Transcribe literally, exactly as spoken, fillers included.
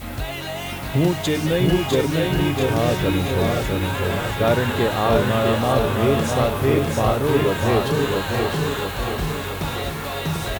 હું ચેન્નઈની જર્મનીની રાહ જોઉં છું, કારણ કે આ ઉનાળામાં ભેજ સાથે પારો વધે છે.